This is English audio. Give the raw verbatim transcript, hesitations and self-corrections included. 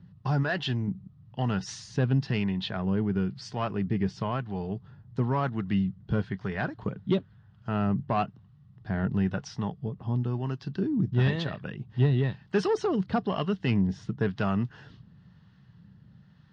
I imagine on a seventeen inch alloy with a slightly bigger sidewall, the ride would be perfectly adequate. Yep. Um, but apparently that's not what Honda wanted to do with the yeah. H R V. Yeah, yeah. There's also a couple of other things that they've done.